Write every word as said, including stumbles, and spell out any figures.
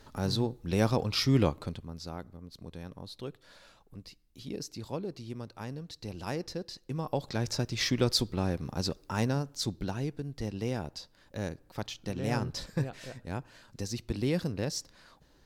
Also Lehrer und Schüler, könnte man sagen, wenn man es modern ausdrückt. Und hier ist die Rolle, die jemand einnimmt, der leitet, immer auch gleichzeitig Schüler zu bleiben. Also einer zu bleiben, der lehrt, äh, Quatsch, der lernt, lernt. Ja, ja. Ja, der sich belehren lässt.